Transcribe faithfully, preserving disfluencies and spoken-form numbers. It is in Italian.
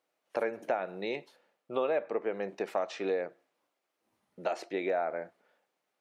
trenta anni non è propriamente facile da spiegare.